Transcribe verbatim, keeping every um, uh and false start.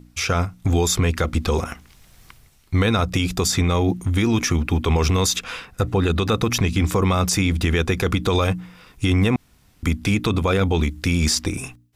v ôsmej kapitole. Mená týchto synov vylúčujú túto možnosť a podľa dodatočných informácií v deviatej kapitole je nemožné, aby títo dvaja boli tí istí.